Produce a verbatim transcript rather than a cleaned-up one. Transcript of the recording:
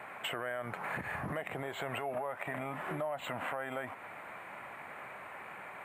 around, mechanisms all working nice and freely.